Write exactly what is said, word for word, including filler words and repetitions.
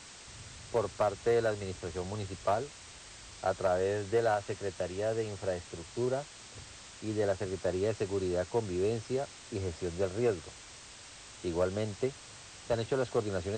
por parte de la administración municipal a través de la Secretaría de Infraestructura y de la Secretaría de Seguridad, Convivencia y Gestión del Riesgo. Igualmente, se han hecho las coordinaciones